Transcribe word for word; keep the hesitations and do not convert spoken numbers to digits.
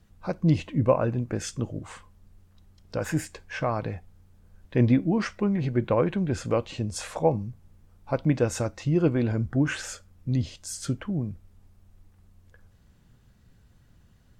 hat nicht überall den besten Ruf. Das ist schade, denn die ursprüngliche Bedeutung des Wörtchens fromm hat mit der Satire Wilhelm Buschs nichts zu tun.